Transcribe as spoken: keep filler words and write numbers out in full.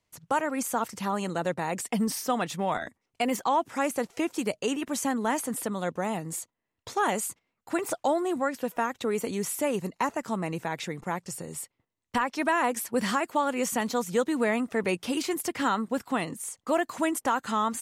buttery soft Italian leather bags, and so much more. And is all priced at fifty to eighty percent less than similar brands. Plus, Quince only works with factories that use safe and ethical manufacturing practices. Pack your bags with high-quality essentials you'll be wearing for vacations to come with Quince. Go to quince.com